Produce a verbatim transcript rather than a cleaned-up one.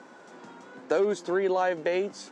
Those three live baits